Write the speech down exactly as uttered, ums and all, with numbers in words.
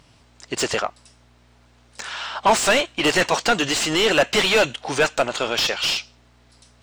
et cetera. Enfin, il est important de définir la période couverte par notre recherche.